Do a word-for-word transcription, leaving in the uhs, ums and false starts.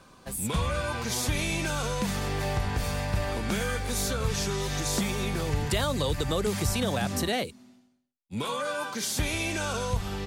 Moto Casino, America's social casino. Download the Moto Casino app today. Moto Casino.